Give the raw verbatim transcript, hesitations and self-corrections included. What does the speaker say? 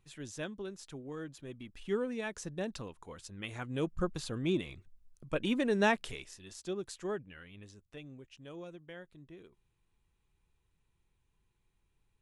This resemblance to words may be purely accidental, of course, and may have no purpose or meaning. But even in that case, it is still extraordinary and is a thing which no other bear can do.